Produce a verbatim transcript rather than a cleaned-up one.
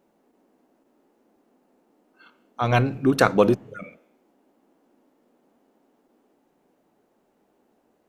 เอางั้นรู้จักบริษัท